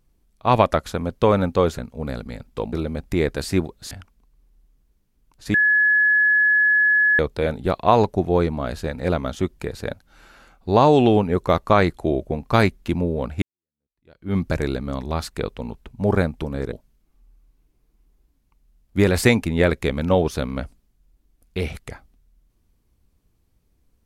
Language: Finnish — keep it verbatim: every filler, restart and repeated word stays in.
avataksemme toinen toisen unelmien tomillemme tietä sivuiseen. Ja alkuvoimaiseen elämän sykkeeseen, lauluun, joka kaikuu, kun kaikki muu on hiljaa ja ympärillemme on laskeutunut murentuneiden. Vielä senkin jälkeen me nousemme, ehkä.